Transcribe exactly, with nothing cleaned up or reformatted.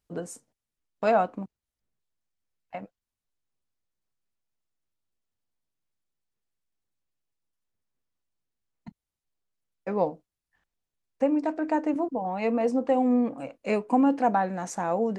todas. Foi ótimo. É, foi bom. Tem muito aplicativo bom. Eu mesmo tenho um, eu, como eu trabalho na saúde,